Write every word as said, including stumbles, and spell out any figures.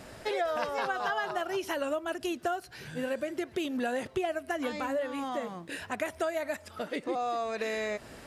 Se mataban de risa los dos Marquitos y de repente, pim, lo despiertan y el Ay, padre, no. ¿viste? Acá estoy, acá estoy. Pobre.